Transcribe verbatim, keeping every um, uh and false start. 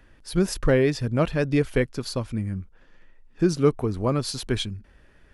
Smith's praise had not had the effect of softening him. His look was one of suspicion.